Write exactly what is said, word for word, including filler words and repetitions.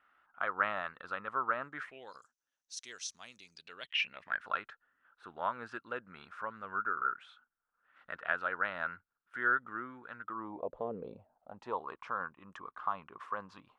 I ran as I never ran before, scarce minding the direction of my flight, so long as it led me from the murderers. And as I ran, fear grew and grew upon me, until it turned into a kind of frenzy.